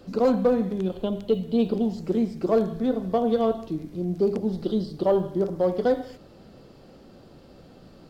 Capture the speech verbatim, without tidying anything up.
Grolbeuber, quand t'es des grosses grises grolbur, tu, im des grosses grises grolbur,